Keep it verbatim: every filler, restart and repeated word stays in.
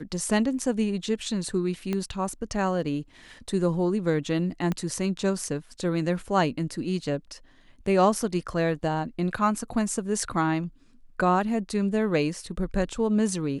descendants of the Egyptians who refused hospitality to the Holy Virgin and to Saint Joseph during their flight into Egypt. They also declared that, in consequence of this crime, God had doomed their race to perpetual misery